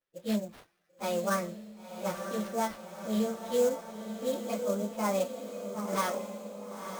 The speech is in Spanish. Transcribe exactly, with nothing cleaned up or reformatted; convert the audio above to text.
Beijing, Taiwán, las Islas Ryukyu y República de Palau.